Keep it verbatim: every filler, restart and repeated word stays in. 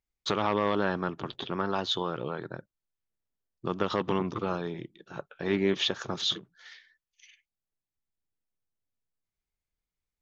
بصراحة بقى ولا يامال برضه، يامال عيل صغير أوي يا جدعان. لو ده خد بالون دور هي... هيجي يفشخ نفسه.